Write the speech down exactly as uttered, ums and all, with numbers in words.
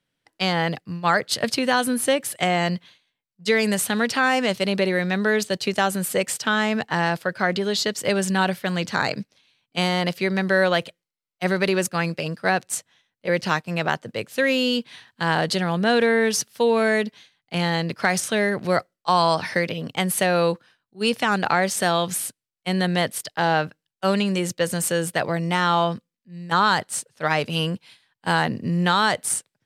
in March of two thousand six. And during the summertime, if anybody remembers the two thousand six time uh, for car dealerships, it was not a friendly time. And if you remember, like everybody was going bankrupt. They were talking about the big three, uh, General Motors, Ford, and Chrysler were all hurting. And so we found ourselves in the midst of owning these businesses that were now not thriving, uh, not